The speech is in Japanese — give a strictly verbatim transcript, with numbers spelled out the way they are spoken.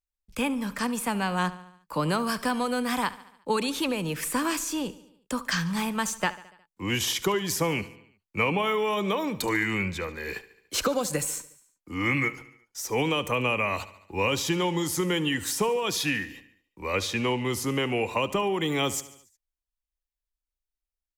天の神様はこの若者なら織姫にふさわしいと考えました。牛飼いさん、名前は何と言うんじゃね。彦星です。うむ、そなたならわしの娘にふさわしい。わしの娘も機織りが好き。